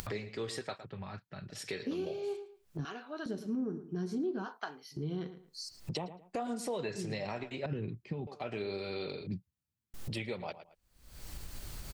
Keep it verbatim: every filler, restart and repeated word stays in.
勉強してたこともあったんですけれども、えー、なるほど。じゃあもう馴染みがあったんですね。若干そうですね、うん、ありある教科ある授業もある